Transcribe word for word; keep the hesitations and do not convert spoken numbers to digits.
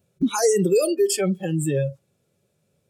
High-End-Röhrenbildschirmfernseher.